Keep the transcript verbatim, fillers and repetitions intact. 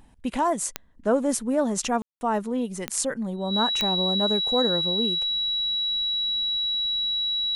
Because, though this wheel has traveled five leagues, it certainly will not travel another quarter of a league.